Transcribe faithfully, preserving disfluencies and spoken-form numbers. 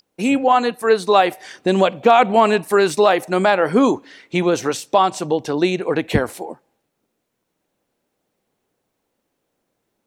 he wanted for his life than what God wanted for his life, no matter who he was responsible to lead or to care for.